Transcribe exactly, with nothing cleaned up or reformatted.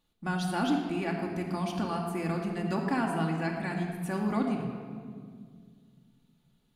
Máš zažitý, ako tie konštelácie rodinné dokázali zachrániť celú rodinu.